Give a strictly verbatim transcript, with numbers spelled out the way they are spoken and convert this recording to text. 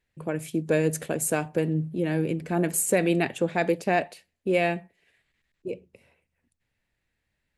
quite a few birds close up and, you know, in kind of semi-natural habitat. Yeah. Yeah.